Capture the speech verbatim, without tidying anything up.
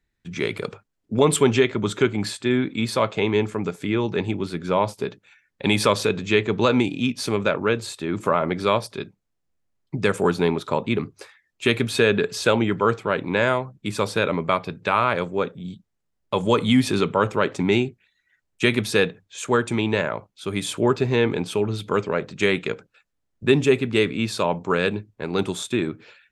Jacob. Once when Jacob was cooking stew, Esau came in from the field, and he was exhausted. And Esau said to Jacob, "Let me eat some of that red stew, for I am exhausted." Therefore his name was called Edom. Jacob said, "Sell me your birthright now." Esau said, "I'm about to die. Of what, of what use is a birthright to me?" Jacob said, "Swear to me now." So he swore to him and sold his birthright to Jacob. Then Jacob gave Esau bread and lentil stew.